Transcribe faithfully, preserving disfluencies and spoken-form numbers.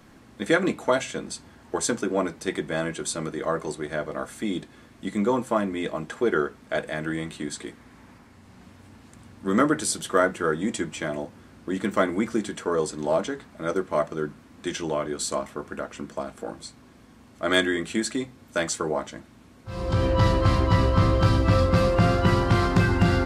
And if you have any questions, or simply want to take advantage of some of the articles we have on our feed, you can go and find me on Twitter at Andrew Yankiewski. Remember to subscribe to our YouTube channel, where you can find weekly tutorials in Logic and other popular digital audio software production platforms. I'm Andrew Yankiewski. Thanks for watching.